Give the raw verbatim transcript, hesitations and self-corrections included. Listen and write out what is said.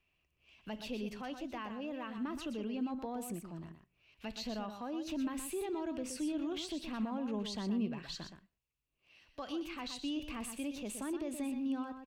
و کلیدهایی که درهای رحمت رو به روی ما باز میکنن و چراغ‌هایی که مسیر ما رو به سوی رشد و کمال روشنی میبخشن. با این تشبیه تصویر کسانی به ذهن میاد